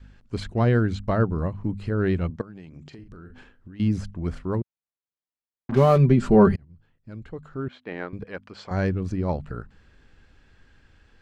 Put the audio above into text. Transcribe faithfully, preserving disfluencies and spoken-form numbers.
The squire's Barbara, who carried a burning taper wreathed with roses, had gone before him and took her stand at the side of the altar.